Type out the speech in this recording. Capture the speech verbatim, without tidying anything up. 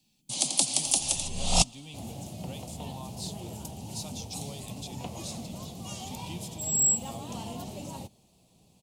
doing with grateful hearts, such joy and generosity to give to the Lord our God.